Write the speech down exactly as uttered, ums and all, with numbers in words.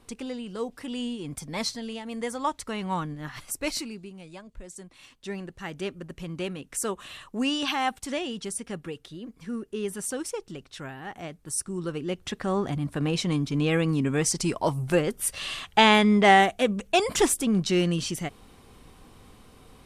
particularly locally, internationally. I mean, there's a lot going on, especially being a young person during the, pide- the pandemic. So we have today Jessica Brecky, who is Associate Lecturer at the School of Electrical and Information Engineering, University of Wits, and uh, an interesting journey she's had.